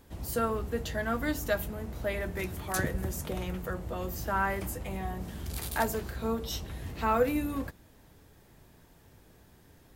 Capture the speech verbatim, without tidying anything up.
So the turnovers definitely played a big part in this game for both sides, and as a coach, how do you